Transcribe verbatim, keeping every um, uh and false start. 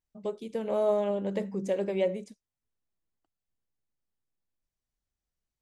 Un poquito no, no te escuché lo que habías dicho.